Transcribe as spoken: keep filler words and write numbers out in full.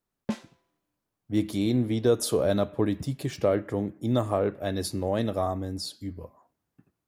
Wir gehen wieder zu einer Politikgestaltung innerhalb eines neuen Rahmens über.